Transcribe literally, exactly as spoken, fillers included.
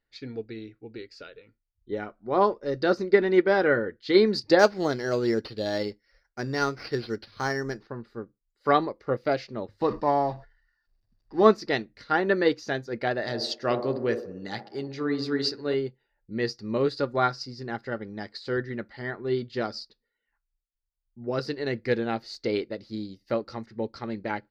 will be will be exciting. Yeah, well, it doesn't get any better. James Devlin earlier today announced his retirement from from professional football. Once again, kind of makes sense. A guy that has struggled with neck injuries recently, missed most of last season after having neck surgery, and apparently just wasn't in a good enough state that he felt comfortable coming back